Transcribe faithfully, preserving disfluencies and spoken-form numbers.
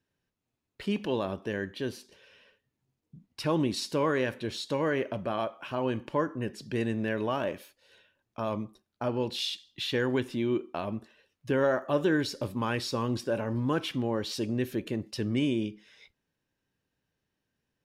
people out there just tell me story after story about how important it's been in their life. Um, I will sh- share with you, um, there are others of my songs that are much more significant to me